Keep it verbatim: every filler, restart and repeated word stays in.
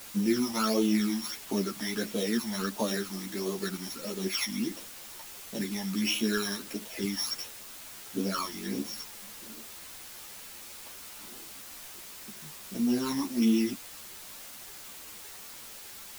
new values for the beta phase, and that requires we go over to this other sheet. And again, be sure to paste the values. And then we